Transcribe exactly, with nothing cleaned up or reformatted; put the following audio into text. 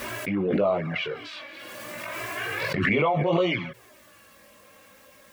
you will die in your sins. If you don't believe